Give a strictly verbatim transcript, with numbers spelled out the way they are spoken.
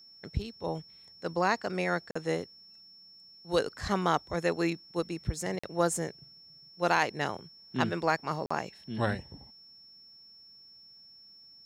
people, the Black America that would come up or that we would be presented wasn't what I'd known. Mm. I've been Black my whole life. Mm. Right.